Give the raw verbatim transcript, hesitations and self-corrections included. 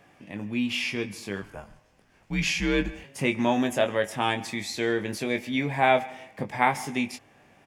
and we should serve them. We should take moments out of our time to serve. And so if you have capacity to